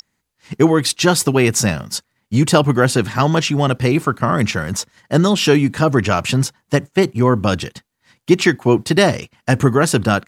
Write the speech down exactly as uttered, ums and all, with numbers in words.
It works just the way it sounds. You tell Progressive how much you want to pay for car insurance, and they'll show you coverage options that fit your budget. Get your quote today at Progressive dot